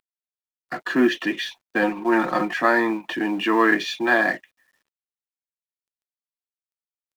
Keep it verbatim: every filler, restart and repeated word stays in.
acoustics than when I'm trying to enjoy a snack.